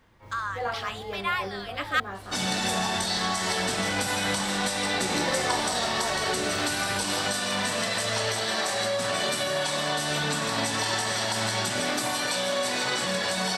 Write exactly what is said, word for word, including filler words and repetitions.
ไถไม่ได้เลยนะคะ